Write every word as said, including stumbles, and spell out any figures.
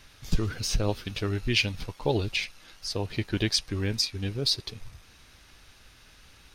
threw herself into revision for college so he could experience university.